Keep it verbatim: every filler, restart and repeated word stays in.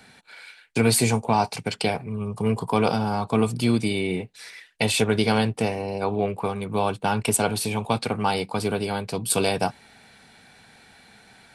Sulla PlayStation quattro perché mh, comunque Call, eh, Call of Duty esce praticamente ovunque ogni volta, anche se la PlayStation quattro ormai è quasi praticamente obsoleta.